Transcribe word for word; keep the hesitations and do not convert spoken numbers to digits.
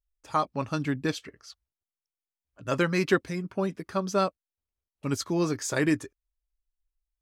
top one hundred districts. Another major pain point that comes up when a school is excited to